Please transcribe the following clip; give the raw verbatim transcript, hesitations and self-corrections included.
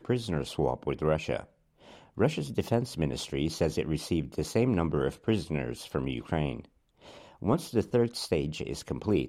prisoner swap with Russia. Russia's defense ministry says it received the same number of prisoners from Ukraine. Once the third stage is complete,